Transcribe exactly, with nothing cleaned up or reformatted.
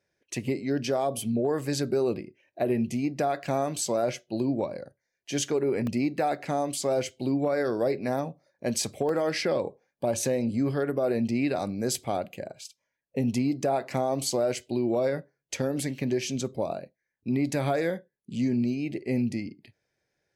to get your jobs more visibility at Indeed.com slash Blue Wire. Just go to Indeed.com slash Blue Wire right now and support our show by saying you heard about Indeed on this podcast. Indeed.com slash Blue Wire. Terms and conditions apply. Need to hire? You need Indeed.